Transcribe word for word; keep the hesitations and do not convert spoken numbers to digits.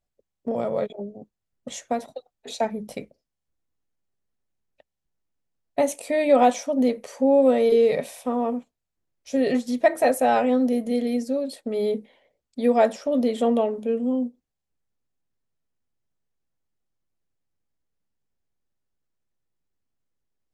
Ouais, ouais, j'avoue. Je suis pas trop dans la charité. Est-ce qu'il y aura toujours des pauvres et... Enfin, je, je dis pas que ça sert à rien d'aider les autres, mais il y aura toujours des gens dans le besoin.